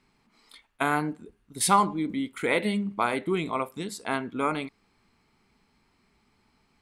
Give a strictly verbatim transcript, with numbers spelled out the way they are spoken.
And the sound we'll be creating by doing all of this and learning